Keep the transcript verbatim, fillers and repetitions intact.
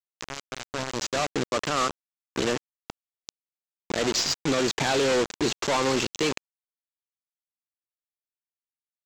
stuff if I can't, you know. Maybe it's not as paleo as primal as you think.